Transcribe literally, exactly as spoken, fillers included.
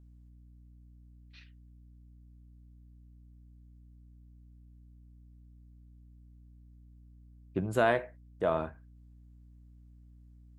Chính xác. Trời.